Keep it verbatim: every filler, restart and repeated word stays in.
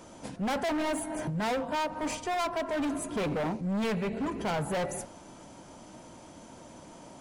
Natomiast nauka Kościoła katolickiego nie wyklucza ze